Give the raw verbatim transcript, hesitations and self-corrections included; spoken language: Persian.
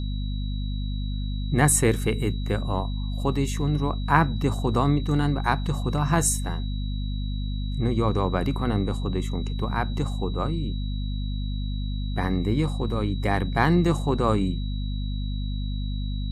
نه صرف ادعا، خودشون رو عبد خدا میدونن و عبد خدا هستن. اینو یادآوری کنن به خودشون که تو عبد خدایی، بنده خدایی، در بند خدایی.